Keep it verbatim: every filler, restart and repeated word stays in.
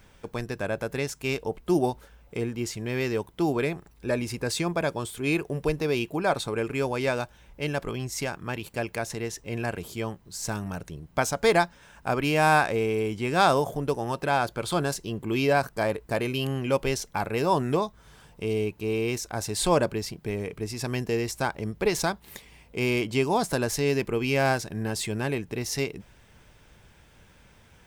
Puente Tarata tres, que obtuvo el diecinueve de octubre la licitación para construir un puente vehicular sobre el río Huallaga en la provincia Mariscal Cáceres, en la región San Martín. Pasapera habría eh, llegado junto con otras personas, incluida Karelin López Arredondo, eh, que es asesora pre- precisamente de esta empresa. Eh, llegó hasta la sede de Provías Nacional el trece